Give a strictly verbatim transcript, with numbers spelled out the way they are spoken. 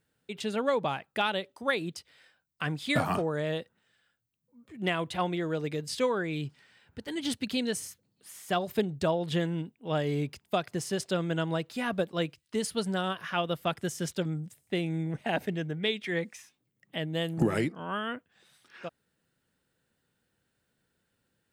H is a robot. Got it. Great. I'm here uh-huh. for it. Now tell me a really good story. But then it just became this self-indulgent, like, fuck the system. And I'm like, yeah, but like, this was not how the fuck the system thing happened in the Matrix. And then... Right. Uh,